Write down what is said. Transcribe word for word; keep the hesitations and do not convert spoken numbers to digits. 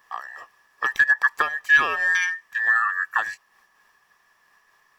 Perché da tanti anni